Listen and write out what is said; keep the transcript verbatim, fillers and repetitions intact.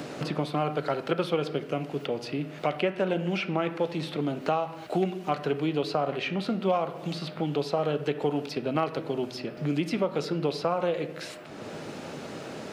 constituționale pe care trebuie să o respectăm cu toții. Parchetele nu-și mai pot instrumenta cum ar trebui dosarele și nu sunt doar, cum să spun, dosare de corupție, de înaltă corupție. Gândiți-vă că sunt dosare extrem